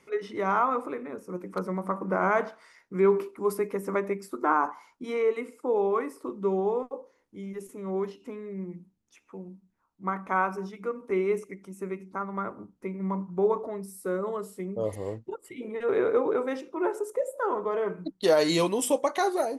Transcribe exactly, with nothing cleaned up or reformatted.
colegial, eu falei, meu, você vai ter que fazer uma faculdade, ver o que que você quer, você vai ter que estudar. E ele foi, estudou, e assim, hoje tem, tipo, uma casa gigantesca que você vê que tá numa, tem uma boa condição, assim. Aham. E, assim, eu, eu, eu eu vejo por essas questões. Agora, Que aí eu não sou pra casar,